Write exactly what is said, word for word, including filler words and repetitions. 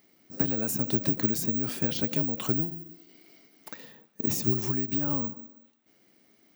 Appel à la sainteté que le Seigneur fait à chacun d'entre nous. Et si vous le voulez bien,